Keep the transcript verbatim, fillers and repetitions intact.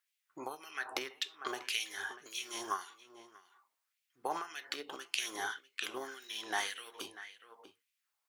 Boma madit me Kenya nyinge ngo? Boma madit me Kenya kilwongo ni Nairobi.